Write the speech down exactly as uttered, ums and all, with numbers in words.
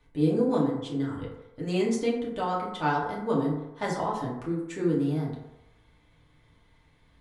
Being a woman, she nodded, and the instinct of dog and child and woman has often proved true in the end.